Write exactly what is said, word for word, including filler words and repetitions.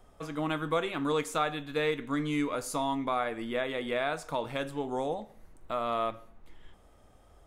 How's it going, everybody? I'm really excited today to bring you a song by the Yeah Yeah Yeahs called Heads Will Roll. Uh,